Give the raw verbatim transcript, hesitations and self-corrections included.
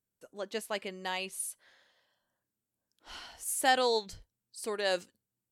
just like a nice, settled sort of